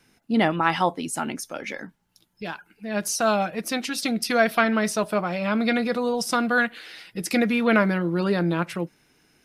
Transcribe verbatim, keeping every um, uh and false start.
you know, my healthy sun exposure. Yeah, that's, uh, it's interesting too. I find myself, if I am going to get a little sunburn, it's going to be when I'm in a really unnatural